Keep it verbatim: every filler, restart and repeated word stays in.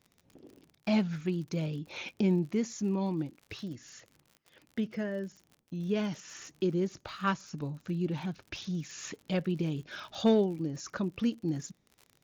every day, in this moment, peace. Because yes, it is possible for you to have peace every day, wholeness, completeness,